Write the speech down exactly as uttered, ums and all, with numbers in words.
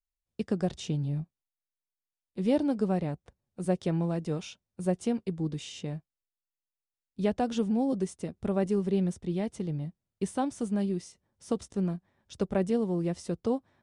и к огорчению. Верно говорят, за кем молодежь, за тем и будущее. Я также в молодости проводил время с приятелями, и сам сознаюсь, собственно, что проделывал я все то,